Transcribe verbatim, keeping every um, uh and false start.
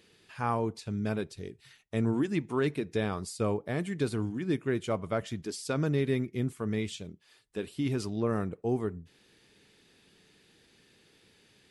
how to meditate and really break it down. So Andrew does a really great job of actually disseminating information that he has learned over